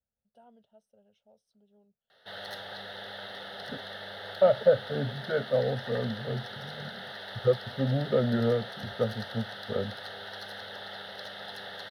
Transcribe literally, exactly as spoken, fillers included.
damit hast du deine Chance zu Millionen. Ich hätte auch sagen wollen. Das hat sich so gut angehört. Ich dachte, es muss sein.